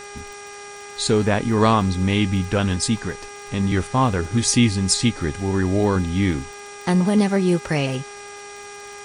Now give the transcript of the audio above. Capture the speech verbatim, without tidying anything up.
so that your alms may be done in secret, and your Father who sees in secret will reward you. And whenever you pray,